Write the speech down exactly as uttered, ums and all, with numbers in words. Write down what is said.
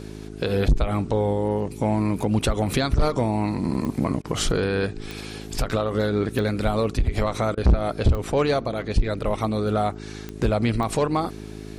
eh, estarán por, con, con mucha confianza, con bueno pues eh, está claro que el, que el entrenador tiene que bajar esa, esa euforia para que sigan trabajando de la, de la misma forma.